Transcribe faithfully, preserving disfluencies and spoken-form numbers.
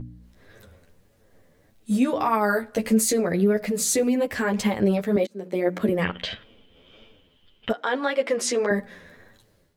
You are the consumer. You are consuming the content and the information that they are putting out. But unlike a consumer